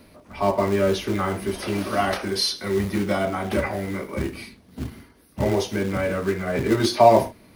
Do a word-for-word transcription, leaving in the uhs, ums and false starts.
hop on the ice for nine fifteen practice, and we do that, and I'd get home at like almost midnight every night. It was tough.